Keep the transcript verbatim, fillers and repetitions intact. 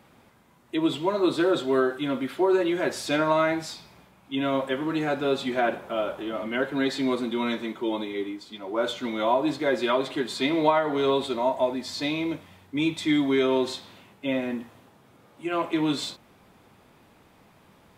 it was one of those eras where, you know, before then you had center lines. You know, everybody had those. You had, uh, you know, American Racing wasn't doing anything cool in the eighties. You know, Western wheel, all these guys, they always carried the same wire wheels and all, all these same Me Too wheels. And, you know, it was,